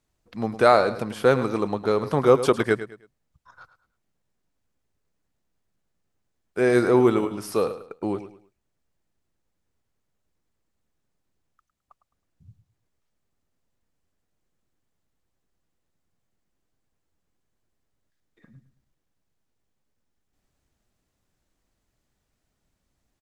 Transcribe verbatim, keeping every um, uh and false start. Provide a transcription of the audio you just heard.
ممتعة، انت مش فاهم غير لما تجرب، انت ما جربتش قبل كده. ايه، قول قول لسه قول.